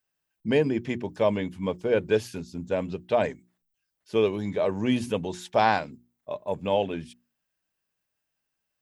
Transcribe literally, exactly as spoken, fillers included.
mainly people coming from a fair distance in terms of time, so that we can get a reasonable span of knowledge.